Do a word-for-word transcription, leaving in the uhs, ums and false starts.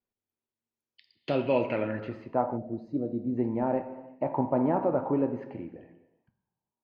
Talvolta la necessità compulsiva di disegnare è accompagnata da quella di scrivere.